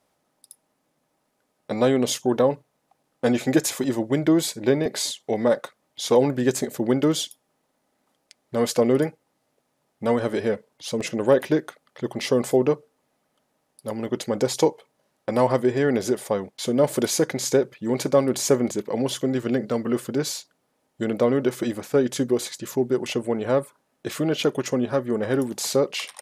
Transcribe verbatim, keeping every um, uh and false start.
And now you want to scroll down, and you can get it for either Windows, Linux, or Mac. So I'm going to be getting it for Windows. Now it's downloading. Now we have it here. So I'm just going to right click, click on show in folder. Now I'm going to go to my desktop, and now I have it here in a zip file. So now for the second step, you want to download seven zip. I'm also going to leave a link down below for this. You want to download it for either thirty-two bit or sixty-four bit, whichever one you have. If you want to check which one you have, you want to head over to search,